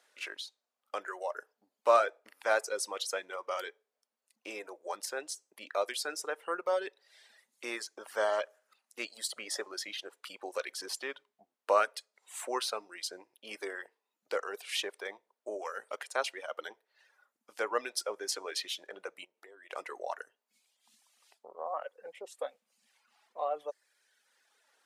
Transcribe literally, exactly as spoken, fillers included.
creatures underwater. But that's as much as I know about it in one sense. The other sense that I've heard about it is that it used to be a civilization of people that existed, but for some reason, either the earth shifting or a catastrophe happening, the remnants of this civilization ended up being buried underwater. Right, interesting. I've